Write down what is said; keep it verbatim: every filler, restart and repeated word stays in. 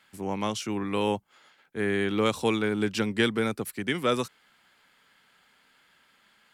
והוא אמר שהוא לא, לא יכול לג'נגל בין התפקידים, ואז